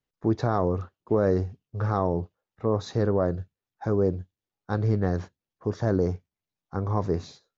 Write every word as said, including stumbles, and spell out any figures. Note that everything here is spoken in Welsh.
bwytäwr, gwe, nghawl, ros hirwaun, hywyn, anhunedd, pwllheli, anghofus.